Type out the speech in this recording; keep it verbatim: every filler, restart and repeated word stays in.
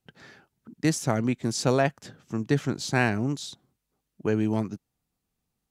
This time we can select from different sounds where we want the